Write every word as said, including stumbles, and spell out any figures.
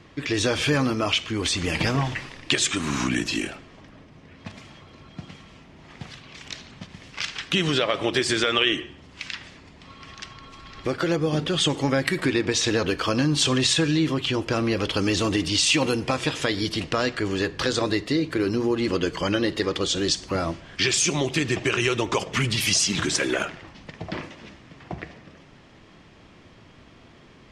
Que les affaires ne marchent plus aussi bien qu'avant. Qu'est-ce que vous voulez dire? Qui vous a raconté ces âneries? Vos collaborateurs sont convaincus que les best-sellers de Cronen sont les seuls livres qui ont permis à votre maison d'édition de ne pas faire faillite. Il paraît que vous êtes très endetté et que le nouveau livre de Cronen était votre seul espoir. J'ai surmonté des périodes encore plus difficiles que celle-là.